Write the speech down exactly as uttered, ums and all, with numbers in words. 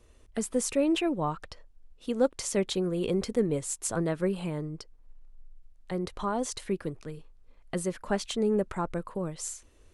As the stranger walked, he looked searchingly into the mists on every hand, and paused frequently, as if questioning the proper course.